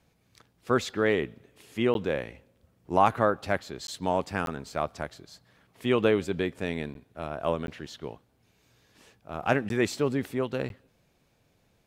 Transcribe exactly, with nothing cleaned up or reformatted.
First grade, field day, Lockhart, Texas, small town in South Texas. Field day was a big thing in uh, elementary school. Uh, I don't. Do they still do field day?